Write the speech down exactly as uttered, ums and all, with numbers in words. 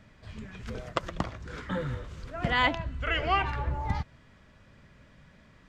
Đây.